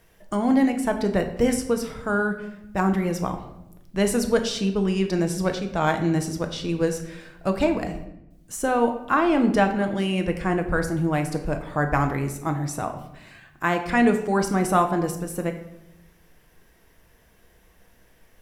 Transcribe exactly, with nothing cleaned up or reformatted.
owned and accepted that this was her boundary as well. This is what she believed, and this is what she thought, and this is what she was okay with. So I am definitely the kind of person who likes to put hard boundaries on herself. I kind of force myself into specific